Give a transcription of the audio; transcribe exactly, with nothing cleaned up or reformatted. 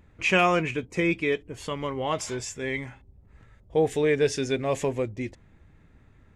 Challenge to take it if someone wants this thing. Hopefully this is enough of a detail.